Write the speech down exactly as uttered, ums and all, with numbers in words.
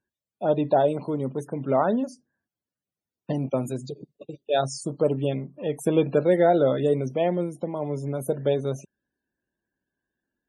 Ahorita en junio pues cumplo años, entonces yo creo que queda súper bien. Excelente regalo y ahí nos vemos, nos tomamos unas cervezas.